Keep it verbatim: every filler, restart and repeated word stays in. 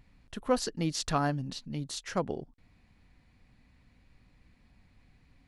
To cross it needs time and needs trouble.